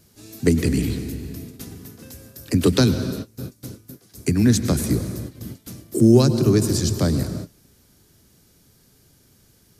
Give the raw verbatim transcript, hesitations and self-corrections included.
veinte mil. En total, en un espacio cuatro veces España,